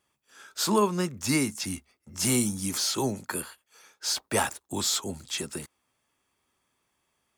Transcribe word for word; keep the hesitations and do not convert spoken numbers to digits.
Словно дети, деньги в сумках спят у сумчатых.